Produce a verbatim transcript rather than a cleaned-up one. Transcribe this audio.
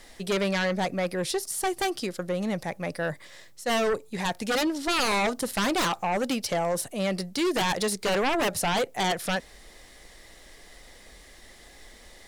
giving our impact makers just to say thank you for being an impact maker. So you have to get involved to find out all the details, and to do that, just go to our website at front